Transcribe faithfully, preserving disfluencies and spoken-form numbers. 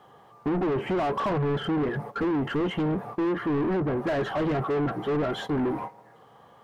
如果需要抗衡苏联，可以酌情恢复日本在朝鲜和满洲的势力。